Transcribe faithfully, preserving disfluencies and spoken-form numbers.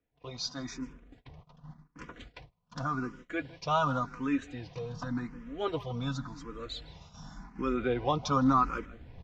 police station. They're having a good time with our police these days. They make wonderful musicals with us, whether they want to or not. I